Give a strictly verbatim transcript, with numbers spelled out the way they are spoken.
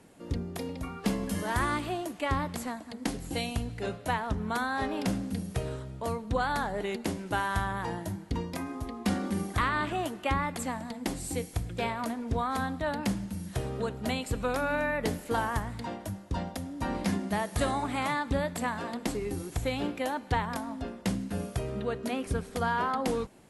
Well, I ain't got time to think about money or what it can buy. I ain't got time to sit down and wonder what makes a bird fly. And I don't have the time to think about what makes a flower